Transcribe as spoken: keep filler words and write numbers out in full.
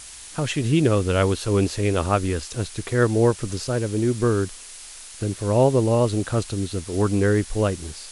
How should he know that I was so insane a hobbyist as to care more for the sight of a new bird than for all the laws and customs of ordinary politeness?